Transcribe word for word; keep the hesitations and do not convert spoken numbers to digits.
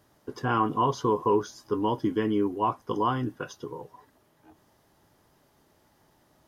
The town also hosts the multi-venue Walk the Line festival.